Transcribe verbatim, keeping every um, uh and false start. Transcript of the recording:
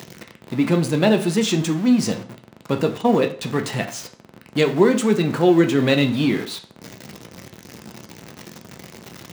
It becomes the metaphysician to reason, but the poet to protest. Yet Wordsworth and Coleridge are men in years.